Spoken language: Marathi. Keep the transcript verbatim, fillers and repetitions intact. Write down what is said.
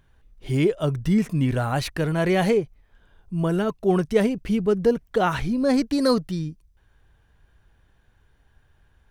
हे अगदीच निराश करणारे आहे. मला कोणत्याही फीबद्दल काही माहिती नव्हती.